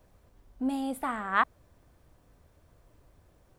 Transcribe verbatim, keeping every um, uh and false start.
เมษา